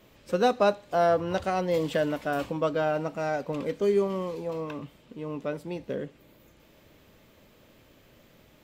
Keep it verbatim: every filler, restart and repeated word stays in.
So dapat um, naka ano yan siya, naka kumbaga naka kung ito yung yung yung transmitter,